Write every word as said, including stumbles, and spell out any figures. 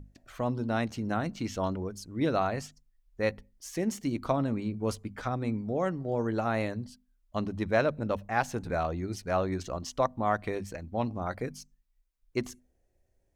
from the nineteen nineties onwards, realized that since the economy was becoming more and more reliant on the development of asset values, values on stock markets and bond markets, it's